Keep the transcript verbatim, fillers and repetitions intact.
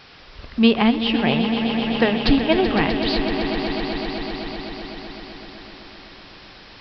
Meandering thirty milligrams.